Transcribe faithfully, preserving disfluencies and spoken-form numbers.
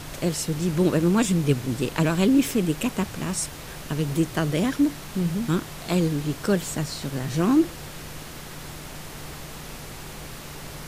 Elle se dit, bon, ben, moi je vais me débrouiller. Alors elle lui fait des cataplasmes avec des tas d'herbes. Mmh. Hein, elle lui colle ça sur la jambe.